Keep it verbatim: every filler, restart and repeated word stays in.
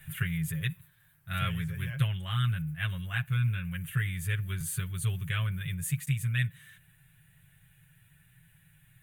three E Z. Uh, with with yeah. Don Lunn and Alan Lappin, and when three E Z was uh, was all the go in the in the sixties, and then